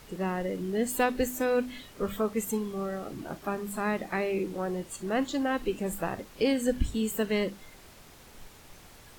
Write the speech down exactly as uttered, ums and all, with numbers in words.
that in this episode we're focusing more on the fun side. I wanted to mention that because that is a piece of it.